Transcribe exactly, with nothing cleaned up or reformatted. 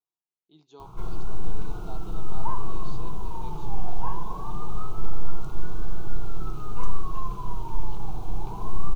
Il gioco è stato progettato da Mark Lesser e Greg Smith.